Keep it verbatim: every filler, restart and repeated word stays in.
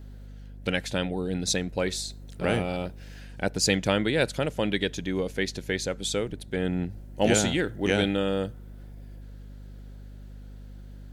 the next time we're in the same place right. uh, at the same time. But yeah, it's kind of fun to get to do a face-to-face episode. It's been almost yeah. a year. Would have yeah. been... Uh,